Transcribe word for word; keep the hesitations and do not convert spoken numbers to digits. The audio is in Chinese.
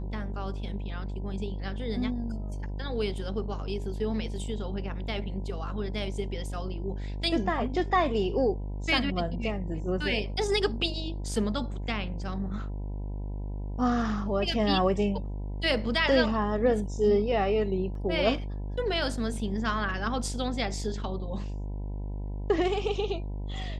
蛋糕甜品，然后提供一些饮料，就是人家客气啊，但是我也觉得会不好意思，所以我每次去的时候会给他们带瓶酒啊，或者带一些别的小礼物。但就带就带礼物上门这样子，是不是？对，但是那个 B 什么都不带，你知道吗？哇，我的天啊，我已经对不带对他认知越来越离谱了，对，就没有什么情商啦，然后吃东西还吃超多。对，